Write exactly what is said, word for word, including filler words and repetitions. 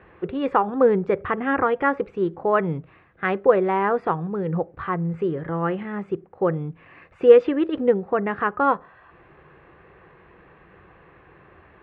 อยู่ที่ สองหมื่นเจ็ดพันห้าร้อยเก้าสิบสี่ คนหายป่วยแล้ว สองหมื่นหกพันสี่ร้อยห้าสิบ คนเสียชีวิตอีกหนึ่งคนนะคะก็